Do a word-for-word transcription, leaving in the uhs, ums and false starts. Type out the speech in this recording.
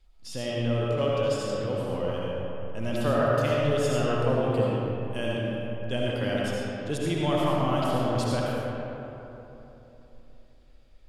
saying no to protest and go for it. And then for our candidates and our Republican and Democrats, just be more mindful and respectful.